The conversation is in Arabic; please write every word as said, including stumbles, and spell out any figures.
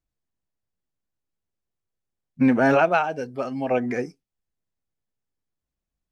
نبقى نلعبها عدد بقى المرة الجاية.